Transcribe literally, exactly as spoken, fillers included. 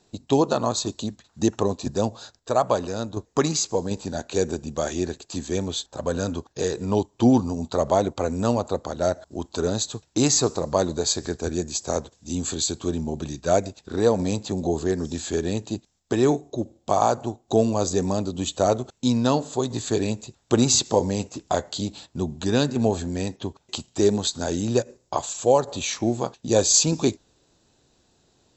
e toda a nossa equipe de prontidão trabalhando, principalmente na queda de barreira que tivemos, trabalhando é, noturno, um trabalho para não atrapalhar o trânsito. Esse é o trabalho da Secretaria de Estado de Infraestrutura e Mobilidade, realmente um governo diferente, preocupado com as demandas do Estado, e não foi diferente, principalmente aqui no grande movimento que temos na ilha, a forte chuva e as cinco equipes